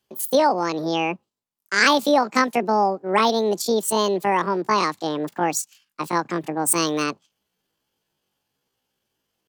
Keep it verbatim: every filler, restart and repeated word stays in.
steal one here. I feel comfortable writing the Chiefs in for a home playoff game. Of course, I felt comfortable saying that